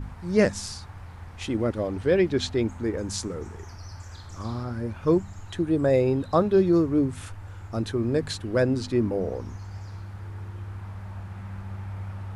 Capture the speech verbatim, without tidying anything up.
Yes, she went on very distinctly and slowly. I hope to remain under your roof until next Wednesday morn.